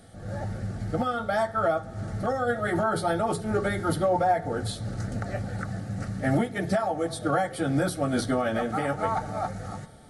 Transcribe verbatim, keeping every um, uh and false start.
Come on, back her up. Throw her in reverse. I know Studebakers go backwards. And we can tell which direction this one is going in, can't we?